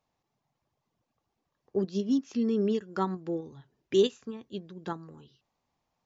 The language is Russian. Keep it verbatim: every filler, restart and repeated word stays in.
Удивительный мир Гамбола. Песня «Иду домой».